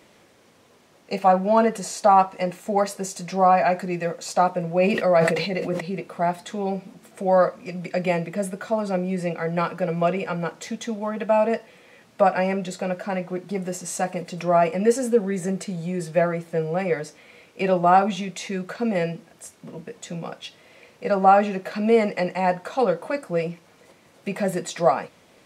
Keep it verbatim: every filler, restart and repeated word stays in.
If I wanted to stop and force this to dry, I could either stop and wait, or I could hit it with the heated craft tool. For, again, because the colors I'm using are not going to muddy, I'm not too, too worried about it. But I am just going to kind of give this a second to dry. And this is the reason to use very thin layers. It allows you to come in, that's a little bit too much. It allows you to come in and add color quickly because it's dry.